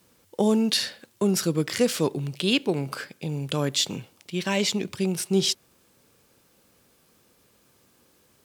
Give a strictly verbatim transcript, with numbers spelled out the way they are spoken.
Und unsere Begriffe Umgebung im Deutschen, die reichen übrigens nicht.